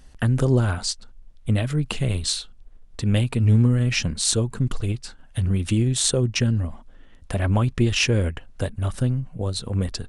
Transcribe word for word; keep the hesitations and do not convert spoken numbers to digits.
And the last, in every case, to make enumeration so complete and reviews so general that I might be assured that nothing was omitted.